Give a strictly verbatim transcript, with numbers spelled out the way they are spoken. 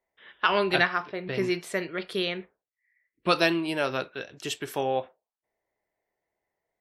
That wasn't going to happen because he'd sent Ricky in. But then, you know, that just before